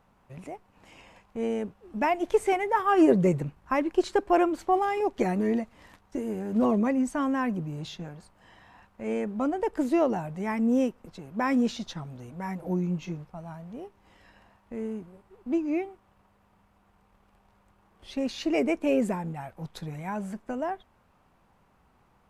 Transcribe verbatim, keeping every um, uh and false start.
Ee, ben iki senede hayır dedim. Halbuki hiç de paramız falan yok yani, öyle e, normal insanlar gibi yaşıyoruz. Ee, bana da kızıyorlardı yani niye, ben Yeşilçam'dayım, ben oyuncuyum falan diye. Ee, bir gün şey Şile'de teyzemler oturuyor, yazlıktalar.